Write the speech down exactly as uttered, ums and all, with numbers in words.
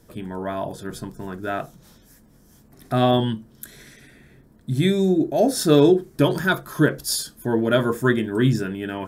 Morales or something like that. Um, you also don't have crypts for whatever friggin' reason, you know.